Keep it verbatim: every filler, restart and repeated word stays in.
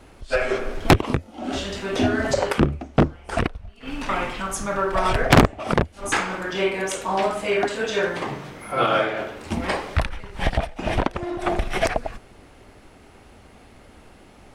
Second. Motion to adjourn to the meeting by Councilmember Broderick, Councilmember Jacobs. All in favor to adjourn? Aye.